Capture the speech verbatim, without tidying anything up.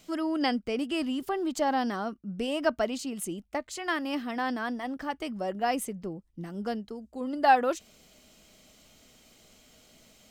ಅವ್ರು ನನ್ ತೆರಿಗೆ ರೀಫಂಡ್ ವಿಚಾರನ ಬೇಗ ಪರಿಶೀಲ್ಸಿ ತಕ್ಷಣನೇ ಹಣನ ನನ್ ಖಾತೆಗ್ ವರ್ಗಾಯಿಸಿದ್ದು ನಂಗಂತೂ ಕುಣ್ದಾಡೋಷ್ಟ್.